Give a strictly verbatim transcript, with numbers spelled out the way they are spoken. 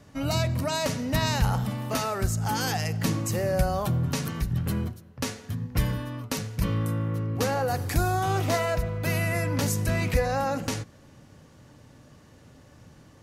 Like right now, far as I can tell. Well, I could have been mistaken.